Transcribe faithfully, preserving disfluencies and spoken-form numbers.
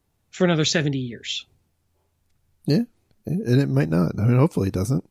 for another seventy years. Yeah. And it might not. I mean, hopefully it doesn't.